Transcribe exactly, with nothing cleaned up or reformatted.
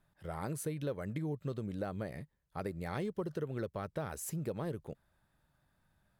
Wrong சைடுல வண்டி ஓட்டுனதும் இல்லாம அதை நியாயப்படுத்துறவங்கள பாத்தா அசிங்கமா இருக்கும்.